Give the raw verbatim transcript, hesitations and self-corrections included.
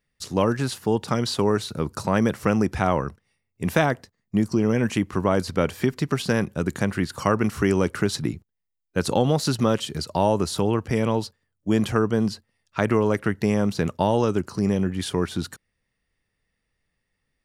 largest full-time source of climate-friendly power. In fact, nuclear energy provides about fifty percent of the country's carbon-free electricity. That's almost as much as all the solar panels, wind turbines, hydroelectric dams, and all other clean energy sources.